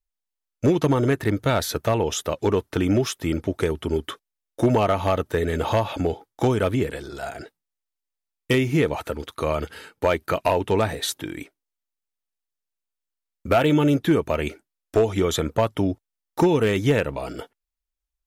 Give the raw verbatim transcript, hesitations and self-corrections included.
Muutaman metrin päässä talosta odotteli mustiin pukeutunut, kumaraharteinen hahmo koira vierellään. Ei hievahtanutkaan, vaikka auto lähestyi. Bergmanin työpari, pohjoisen patu, Kåre Järvan,